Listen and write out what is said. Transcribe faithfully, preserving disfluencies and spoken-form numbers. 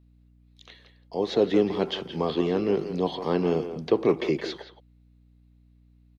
Außerdem hat Marianne noch eine Doppelkeksrolle.